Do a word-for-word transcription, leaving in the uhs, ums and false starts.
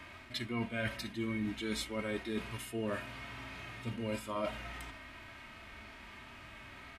to go back to doing just what I did before, the boy thought.